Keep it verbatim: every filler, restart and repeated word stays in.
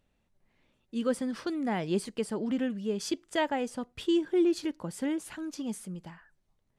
이것은 훗날 예수께서 우리를 위해 십자가에서 피 흘리실 것을 상징했습니다.